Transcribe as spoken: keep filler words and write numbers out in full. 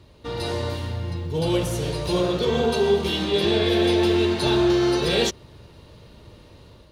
Voice por